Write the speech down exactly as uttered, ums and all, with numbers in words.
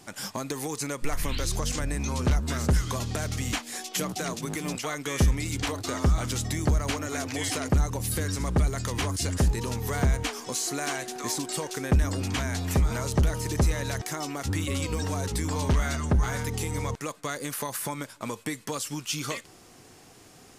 On the roads in the black from best squash man in no lap man. Got a bad beat, drop that, wiggle and wine girl, show me you broke that. I just do what I wanna like most like. Now I got feds in my back like a rucksack. They don't ride or slide, they still talking and they're all mad. Now it's back to the T I like counting my P, yeah you know what I do alright. I ain't the king in my block but I ain't far from it. I'm a big boss, real G hot.